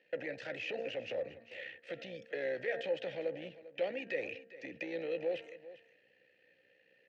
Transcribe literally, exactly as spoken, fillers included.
Det bliver en tradition som sådan. Fordi øh, hver torsdag holder vi Dummy Day. Det, det er noget, vores